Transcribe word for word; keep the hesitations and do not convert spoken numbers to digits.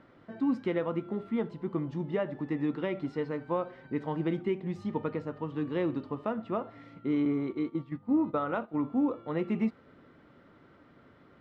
tous qu'il allait avoir des conflits un petit peu comme Jubia du côté de Grey qui essaie à chaque fois d'être en rivalité avec Lucy pour pas qu'elle s'approche de Grey ou d'autres femmes, tu vois. Et, et, et du coup, ben là pour le coup, on a été déçus.